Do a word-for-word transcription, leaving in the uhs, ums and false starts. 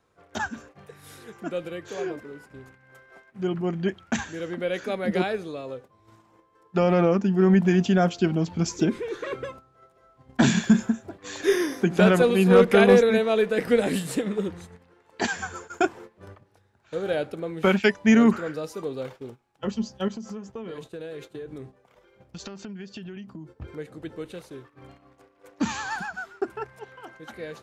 Dát reklama prostě. Billboardy. My robíme reklamy jak hajzl, ale. No, no, no, teď budou mít největší návštěvnost prostě. Teď za celou svou kariéru nemali takovou návštěvnost. Dobré, já to mám už... Perfektný ruch. To mám za sebou za chvíli. Já už jsem, já už jsem se zastavil. Ještě ne, ještě jednu. Dostal jsem dvě stě dělíků. Můžeš koupit počasí. Počkej, já